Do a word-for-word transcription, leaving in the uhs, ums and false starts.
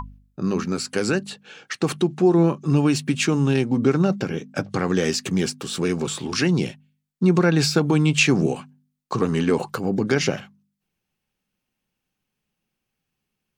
Нужно сказать, что в ту пору новоиспеченные губернаторы, отправляясь к месту своего служения, не брали с собой ничего, кроме легкого багажа.